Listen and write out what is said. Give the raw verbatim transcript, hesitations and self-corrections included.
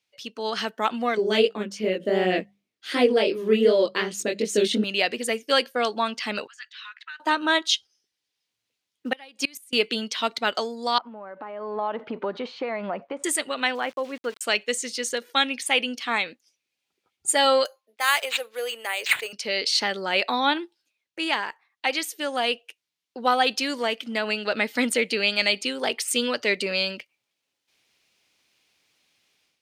people have brought more light onto the highlight reel aspect of social media, because I feel like for a long time it wasn't talked about that much. But I do see it being talked about a lot more by a lot of people, just sharing, like, this isn't what my life always looks like. This is just a fun, exciting time. So that is a really nice thing to shed light on. But yeah, I just feel like while I do like knowing what my friends are doing and I do like seeing what they're doing,